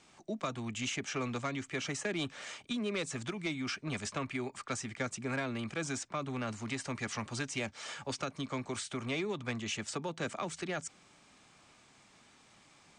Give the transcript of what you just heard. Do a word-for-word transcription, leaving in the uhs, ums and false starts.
Upadł dziś przy lądowaniu w pierwszej serii i Niemiec w drugiej już nie wystąpił. W klasyfikacji generalnej imprezy spadł na dwudziestą pierwszą pozycję. Ostatni konkurs turnieju odbędzie się w sobotę w austriackim